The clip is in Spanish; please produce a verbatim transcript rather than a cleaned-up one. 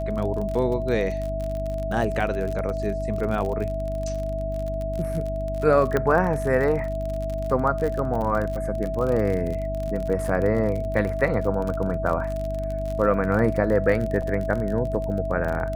que me aburre un poco, que nada, el cardio, el cardio siempre me aburrí. Lo que puedas hacer es tómate como el pasatiempo de, de empezar en calistenia, como me comentabas. Por lo menos dedicarle veinte, treinta minutos como para